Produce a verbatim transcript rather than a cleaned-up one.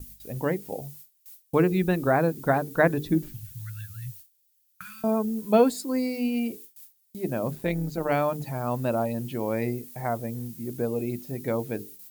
and grateful. What have you been grati- grat- gratitudeful for lately? Um, mostly, you know, things around town that I enjoy, having the ability to go visit.